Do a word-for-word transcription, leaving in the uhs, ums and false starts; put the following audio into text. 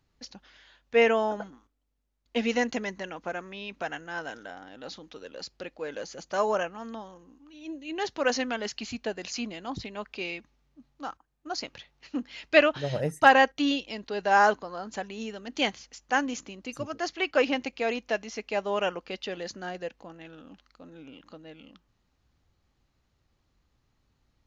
esto. Pero evidentemente no, para mí, para nada la- el asunto de las precuelas hasta ahora, ¿no? No, y, y no es por hacerme a la exquisita del cine, ¿no? Sino que, no, no siempre. Pero No, es, para ti, en tu edad, cuando han salido, ¿me entiendes? Es tan distinto. Y sí, como te explico, hay gente que ahorita dice que adora lo que ha hecho el Snyder con el, con el, con el